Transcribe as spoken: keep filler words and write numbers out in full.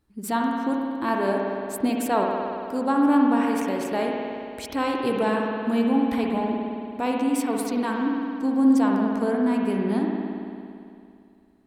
Junk food आरो स्नेक्सआव गोबां रां बाहायस्लायस्लाय फिथाइ एबा मैगं थाइगं बायदि सावस्रिनां गुबुन जामुंफोर नागिरनो।